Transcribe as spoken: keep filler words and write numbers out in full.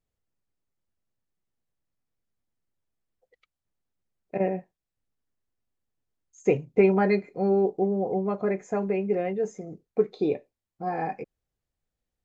É, sim, tem uma, ne- um- um- uma conexão bem grande, assim, porque